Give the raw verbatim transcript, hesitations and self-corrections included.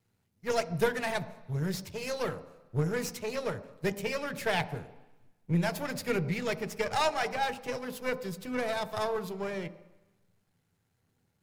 You're like, they're going to have, where is Taylor? Where is Taylor? The Taylor tracker. I mean, that's what it's going to be like. It's got, oh my gosh, Taylor Swift is two and a half hours away.